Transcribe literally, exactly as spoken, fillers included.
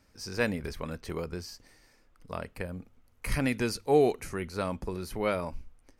There's any, there's one or two others, like um, Canada's Ought, for example, as well.